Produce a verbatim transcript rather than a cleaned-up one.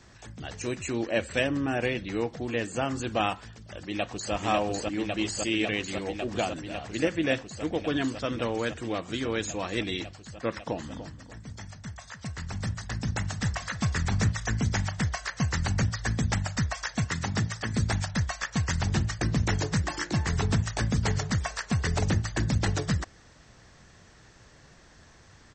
na Chuchu F M Radio kule Zanzibar, bila kusahau U B C Radio Uganda. Vile vile tuko kwenye mtandao wetu wa v o a swahili dot com.